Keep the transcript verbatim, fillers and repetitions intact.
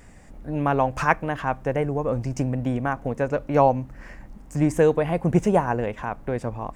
มาลองพักนะครับจะได้รู้ว่าเออจริงๆมันดีมากผมจะยอมรีเซิร์ฟไว้ให้คุณพิชยาเลยครับโดยเฉพาะ